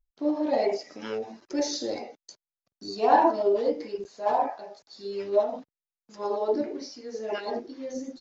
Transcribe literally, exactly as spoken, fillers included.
По-грецькому пиши. Я великий цар Аттіла, володар усіх земель і язиків.